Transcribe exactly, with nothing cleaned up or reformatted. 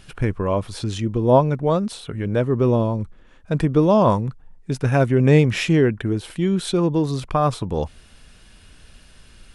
newspaper offices you belong at once or you never belong, and to belong is to have your name sheared to as few syllables as possible.